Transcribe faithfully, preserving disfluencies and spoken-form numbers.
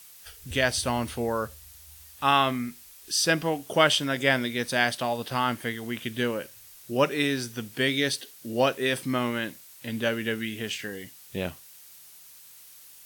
Gaston for. Um, simple question again that gets asked all the time. Figure we could do it. What is the biggest what if moment in W W E history? Yeah.